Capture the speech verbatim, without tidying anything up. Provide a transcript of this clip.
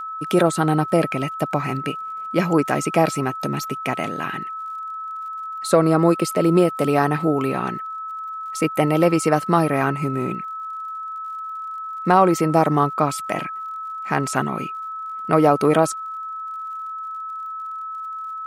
kirosanana perkelettä pahempi ja huitaisi kärsimättömästi kädellään. Sonja muikisteli mietteliäänä huuliaan. Sitten ne levisivät maireaan hymyyn. Mä olisin varmaan Kasper, hän sanoi. Nojautui ras...